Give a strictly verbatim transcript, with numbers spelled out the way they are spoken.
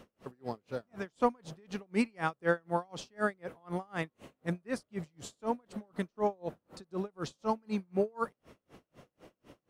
whatever you want to share. Yeah, there's so much digital media out there, and we're all sharing it online, and this gives you so much more control to deliver so many more